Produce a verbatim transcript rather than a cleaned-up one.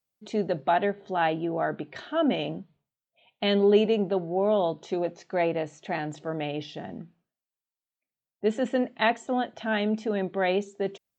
to the butterfly you are becoming and leading the world to its greatest transformation. This is an excellent time to embrace the